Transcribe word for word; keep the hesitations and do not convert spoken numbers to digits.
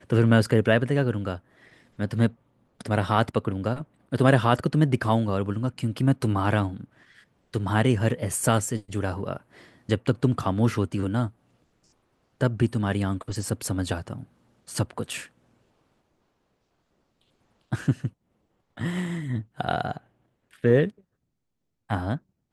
तो फिर मैं उसका रिप्लाई पता क्या करूँगा? मैं तुम्हें तुम्हारा हाथ पकड़ूंगा, मैं तुम्हारे हाथ को तुम्हें दिखाऊंगा और बोलूँगा क्योंकि मैं तुम्हारा हूँ, तुम्हारे हर एहसास से जुड़ा हुआ। जब तक तुम खामोश होती हो ना, तब भी तुम्हारी आंखों से सब समझ आता हूँ, सब कुछ। आ, फिर हाँ